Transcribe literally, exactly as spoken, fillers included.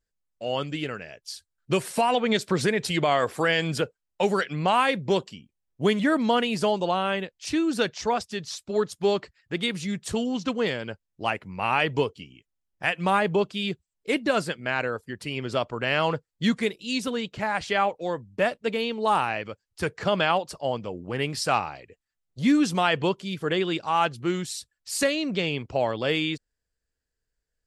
on the internet. The following is presented to you by our friends over at MyBookie. When your money's on the line, choose a trusted sports book that gives you tools to win like MyBookie. At MyBookie, it doesn't matter if your team is up or down. You can easily cash out or bet the game live to come out on the winning side. Use MyBookie for daily odds boosts, same game parlays,